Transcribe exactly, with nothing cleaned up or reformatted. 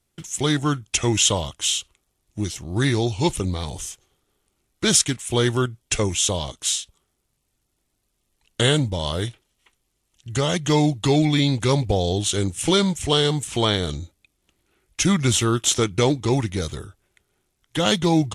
flavored toe socks with real hoof and mouth. Biscuit flavored toe socks. And by Geigo Goline Gumballs and Flim Flam Flan. Two desserts that don't go together. Geigo